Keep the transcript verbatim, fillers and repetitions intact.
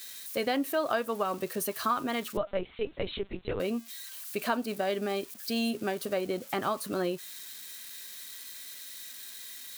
They then feel overwhelmed because they can't manage what they think they should be doing, become demotivated, and ultimately